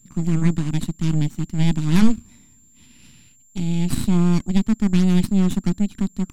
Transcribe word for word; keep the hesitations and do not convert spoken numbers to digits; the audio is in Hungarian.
közel-oldalvárosi természetvédelem. És uh, ugye Tatabányán is nagyon sokat ügyködtök